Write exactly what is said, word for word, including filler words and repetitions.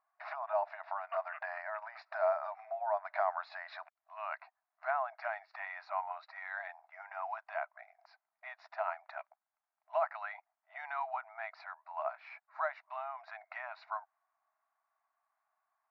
Philadelphia for another day, or at least uh, more on the conversation. Look, Valentine's Day is almost here, and you know what that means. It's time to... Luckily, you know what makes her blush. Fresh blooms and gifts from...